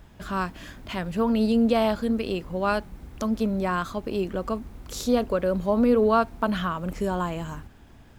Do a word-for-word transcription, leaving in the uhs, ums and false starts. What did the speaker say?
ค่ะแถมช่วงนี้ยิ่งแย่ขึ้นไปอีกเพราะว่าต้องกินยาเข้าไปอีกแล้วก็เครียดกว่าเดิมเพราะไม่รู้ว่าปัญหามันคืออะไรอะค่ะ